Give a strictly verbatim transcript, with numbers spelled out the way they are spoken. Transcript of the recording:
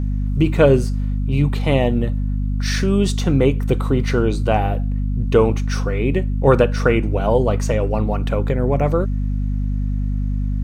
because you can choose to make the creatures that don't trade, or that trade well, like say a one one token or whatever,